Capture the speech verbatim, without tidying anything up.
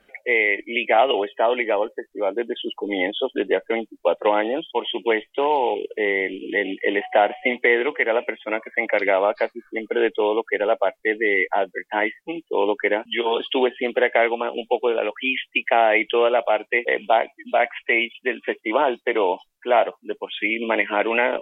eh, ligado o he estado ligado al festival desde sus comienzos, desde hace veinticuatro años. Por supuesto, el, el, el estar sin Pedro, que era la persona que se encargaba casi siempre de todo lo que era la parte de advertising, todo lo que era, yo estuve siempre a cargo más, un poco de la logística y toda la parte eh, back, backstage del festival, pero claro, de por sí manejar una,